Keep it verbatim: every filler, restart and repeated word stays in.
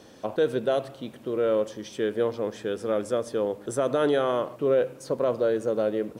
A te wydatki, które oczywiście wiążą się z realizacją zadania, które co prawda jest zadaniem